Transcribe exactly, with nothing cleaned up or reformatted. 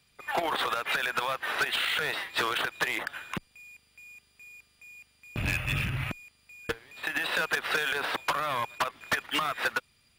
Курсу до цели двадцать шесть, выше три. двести десятый цели справа под пятнадцать.